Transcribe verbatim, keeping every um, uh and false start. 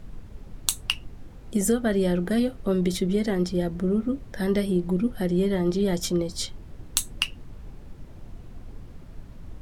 Izooba ryarugayo omu bicu by'erangi ya bururu kandi ahaiguru hariyo erangi ya kinekye.